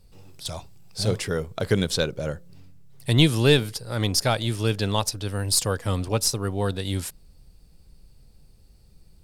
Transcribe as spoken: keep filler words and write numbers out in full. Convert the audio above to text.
So, so yeah. true. I couldn't have said it better. And you've lived, I mean, Scott, you've lived in lots of different historic homes. What's the reward that you've